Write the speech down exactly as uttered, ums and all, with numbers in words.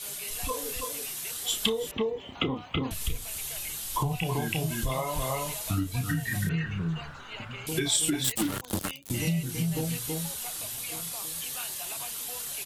Stop, stop, stop, stop. Quand on entend pas le début du livre, est-ce que